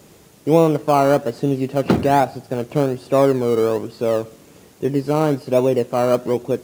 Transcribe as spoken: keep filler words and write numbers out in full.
You want them to fire up as soon as you touch the gas. It's going to turn the starter motor over, so they're designed so that way they fire up real quick.